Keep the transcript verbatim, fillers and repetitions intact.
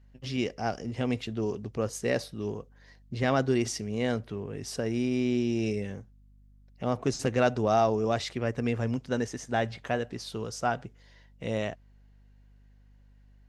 de, a- realmente do, do processo do, de amadurecimento, isso aí é uma coisa gradual. Eu acho que vai também vai muito da necessidade de cada pessoa, sabe? É,